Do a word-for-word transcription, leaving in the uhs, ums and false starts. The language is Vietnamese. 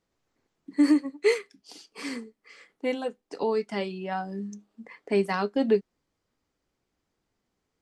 Thế là ôi, thầy, ờ, thầy giáo cứ đứng